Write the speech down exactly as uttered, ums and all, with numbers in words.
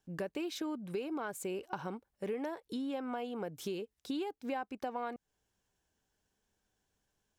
गतेषु द्वे मासे अहं ऋण ई एम् ऐ मध्ये कियत् व्यापितवान्?